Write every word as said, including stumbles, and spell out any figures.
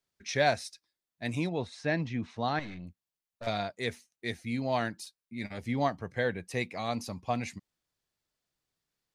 chest, and he will send you flying uh, if if you aren't you know if you aren't prepared to take on some punishment.